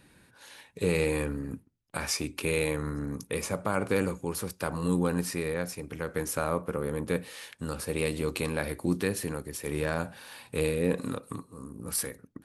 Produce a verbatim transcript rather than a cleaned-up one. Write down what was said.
Eh, Así que mm, esa parte de los cursos está muy buena esa idea, siempre lo he pensado, pero obviamente no sería yo quien la ejecute, sino que sería, eh, no, no sé,